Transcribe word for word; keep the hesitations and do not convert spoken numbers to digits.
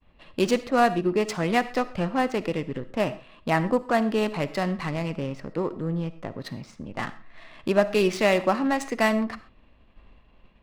이집트와 미국의 전략적 대화 재개를 비롯해 양국 관계의 발전 방향에 대해서도 논의했다고 전했습니다. 이 밖에 이스라엘과 하마스 간